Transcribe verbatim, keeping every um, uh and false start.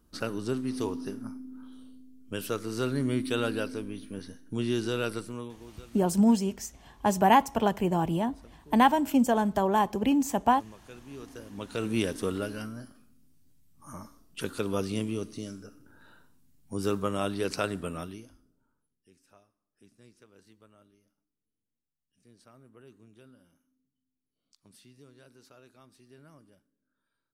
Sir उधर भी तो होते ना, मेरे साथ उधर नहीं, मैं भी चला जाता बीच में से, मुझे जरा था तुम लोगों को उधर. I els músics, esbarats per la cridòria, anaven fins a l'entaulat obrint-se pas. मकर भी होता है, मकर भी है तो अल्लाह जाने. हाँ, चक्करबाजियाँ भी होती हैं अंदर. उधर बना लिया था, नहीं बना लिया, एक था इतना ही सब ऐसे ही बना लिया. इंसान में बड़े गुंजन हैं, हम सीधे हो जाते सारे काम सीधे ना हो जाए.